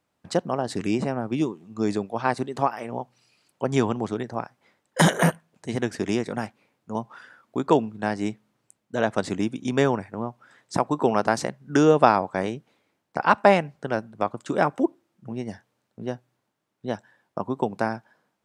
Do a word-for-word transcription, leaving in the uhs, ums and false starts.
chất nó là xử lý xem là ví dụ người dùng có hai số điện thoại, đúng không? Có nhiều hơn một số điện thoại thì sẽ được xử lý ở chỗ này, đúng không? Cuối cùng là gì? Đây là phần xử lý về email này, đúng không? Sau cuối cùng là ta sẽ đưa vào cái ta append, tức là vào cái chuỗi output, đúng chưa nhỉ? Đúng chưa? Đúng chưa? Và cuối cùng ta